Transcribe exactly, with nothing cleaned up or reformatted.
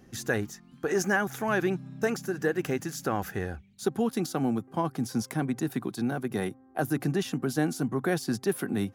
state, but is now thriving thanks to the dedicated staff here. Supporting someone with Parkinson's can be difficult to navigate, as the condition presents and progresses differently